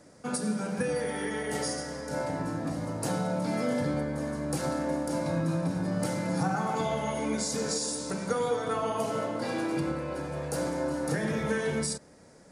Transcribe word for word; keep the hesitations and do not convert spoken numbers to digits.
To my best. How long has this been going on?